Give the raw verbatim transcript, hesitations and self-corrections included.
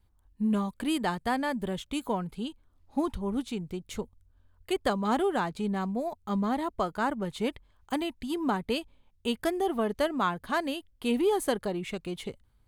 નોકરીદાતાના દૃષ્ટિકોણથી, હું થોડું ચિંતિત છું કે તમારું રાજીનામું અમારા પગાર બજેટ અને ટીમ માટે એકંદર વળતર માળખાને કેવી અસર કરી શકે છે.